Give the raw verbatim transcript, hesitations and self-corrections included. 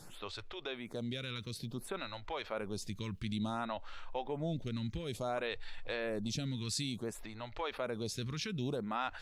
Se tu devi cambiare la Costituzione non puoi fare questi colpi di mano, o comunque non puoi fare eh, diciamo così questi, non puoi fare queste procedure, ma